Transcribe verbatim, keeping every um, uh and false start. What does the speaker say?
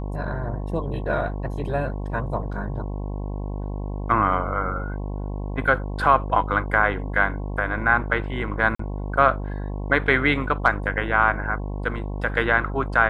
ถ้าช่วงนี้ก็อาทิตย์ละครั้งสองครั้งครับอ๋อเออนี่ก็ชอบออกกำลังกายอยู่เหมือนกันแต่นานๆไปทีเหมือนกันก็ไม่ไปวิ่งก็ปั่นจักรยานนะครับจะมีจักรยานคู่ใจ